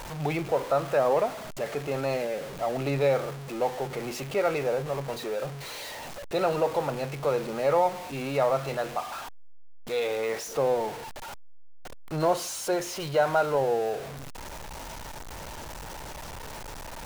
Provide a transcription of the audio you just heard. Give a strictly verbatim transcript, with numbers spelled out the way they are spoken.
muy importante ahora, ya que tiene a un líder loco, que ni siquiera líder es, no lo considero. Tiene a un loco maniático del dinero y ahora tiene al Papa. Que esto, no sé si llámalo